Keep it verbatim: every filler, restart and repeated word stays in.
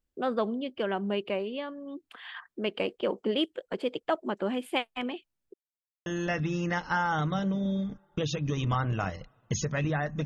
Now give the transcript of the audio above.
Nó giống như kiểu là mấy cái um, mấy cái kiểu clip ở trên TikTok mà tôi hay xem ấy. الذين آمنوا बेशक जो ईमान लाए. इससे पहली आयत में